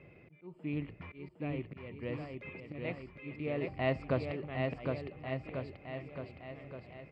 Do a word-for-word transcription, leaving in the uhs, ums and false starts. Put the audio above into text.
To field is the I P address. Select T T L as custom as custom as custom as custom as custom as